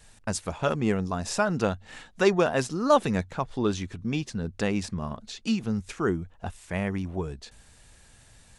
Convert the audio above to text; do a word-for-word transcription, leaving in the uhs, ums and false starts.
As for Hermia and Lysander, they were as loving a couple as you could meet in a day's march, even through a fairy wood.